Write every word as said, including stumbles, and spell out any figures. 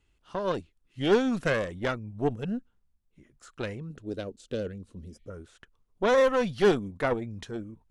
"Hi, you there, young woman!" he exclaimed, without stirring from his post. "Where are you going to?"